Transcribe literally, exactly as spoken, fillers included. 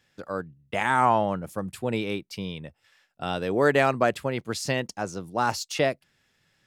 are down from twenty eighteen. Uh, they were down by twenty percent as of last check.